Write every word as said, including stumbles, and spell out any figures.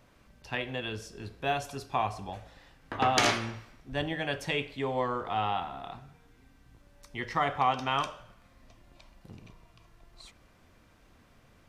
Tighten it as, as best as possible. Um, then you're going to take your, uh, your tripod mount.